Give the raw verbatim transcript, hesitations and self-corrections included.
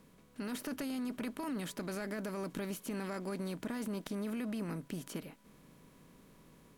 Но что-то я не припомню, чтобы загадывала провести новогодние праздники не в любимом Питере.